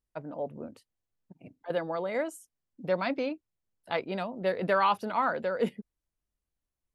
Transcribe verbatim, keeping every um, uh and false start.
of an old wound. Right. Are there more layers? There might be. I, you know, there there often are. There